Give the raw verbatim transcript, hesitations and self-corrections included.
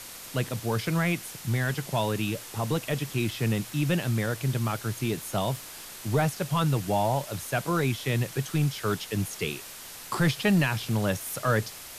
like abortion rights, marriage equality, public education, and even American democracy itself, rest upon the wall of separation between church and state. Christian nationalists are